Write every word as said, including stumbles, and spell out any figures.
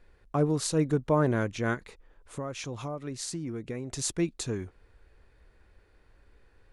I will say goodbye now, Jack, for I shall hardly see you again to speak to.